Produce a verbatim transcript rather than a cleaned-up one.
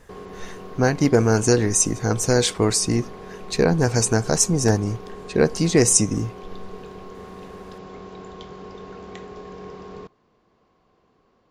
مردی به منزل رسید. همسرش پرسید: چرا نفس نفس میزنی؟ چرا دیر رسیدی؟